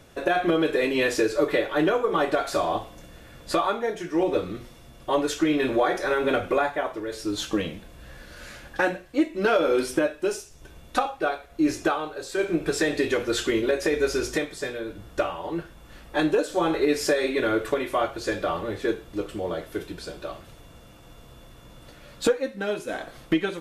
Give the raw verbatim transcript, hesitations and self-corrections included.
At that moment the N E S says, okay, I know where my ducks are, so I'm going to draw them on the screen in white and I'm going to black out the rest of the screen. And it knows that this top duck is down a certain percentage of the screen. Let's say this is ten percent down, and this one is, say, you know, twenty-five percent down. Actually, it looks more like fifty percent down. So it knows that, because